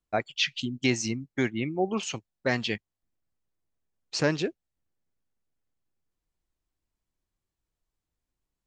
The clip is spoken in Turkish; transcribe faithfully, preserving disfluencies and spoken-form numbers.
Belki çıkayım, gezeyim, göreyim olursun bence. Sence?